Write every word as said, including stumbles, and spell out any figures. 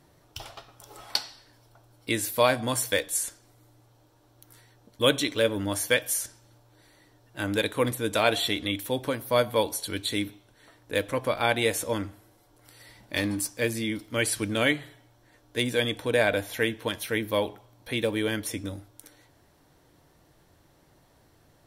is five MOSFETs, logic level MOSFETs, um, that according to the datasheet need four point five volts to achieve their proper R D S on. And as you most would know, these only put out a three point three volt P W M signal.